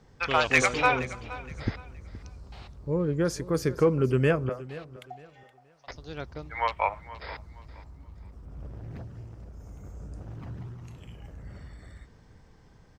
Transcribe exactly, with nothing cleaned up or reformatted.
C'est comme ça. Oh les gars, c'est quoi cette com de merde là? Attendez la com. C'est moi, pardon.